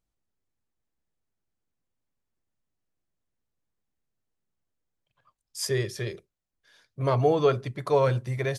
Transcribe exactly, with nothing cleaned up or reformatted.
Sí, sí. Mamudo, el típico, el tigre